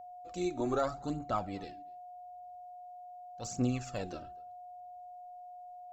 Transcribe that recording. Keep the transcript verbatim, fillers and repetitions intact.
کی گمراہ کن تعبیریں، تصنیف حیدر۔